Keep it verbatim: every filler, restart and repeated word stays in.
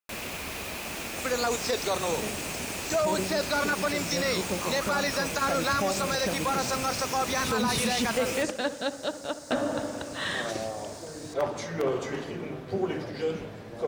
पीडनलाई उच्छेद गर्नु हो। त्यो उच्छेद गर्नको निम्ति नै नेपाली जनताहरू लामो समयदेखि जनसङ्घर्षको अभियानमा लागिरहेका छन्। Alors tu, euh, tu écris pour les plus jeunes